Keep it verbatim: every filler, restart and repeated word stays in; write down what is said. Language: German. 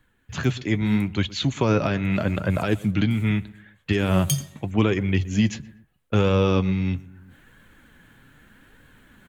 trifft eben durch Zufall einen, einen, einen alten Blinden, der, obwohl er eben nicht sieht, ähm,